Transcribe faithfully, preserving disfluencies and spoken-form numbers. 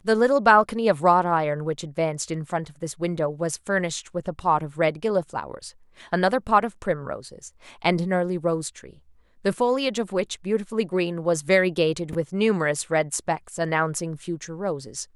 The little balcony of wrought iron which advanced in front of this window was furnished with a pot of red gilliflowers, another pot of primroses, and an early rose tree, the foliage of which, beautifully green, was variegated with numerous red specks announcing future roses.